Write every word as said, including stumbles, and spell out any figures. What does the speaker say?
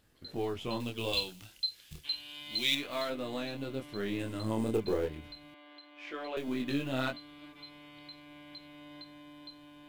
Force on the globe. We are the land of the free and the home of the brave. Surely we do not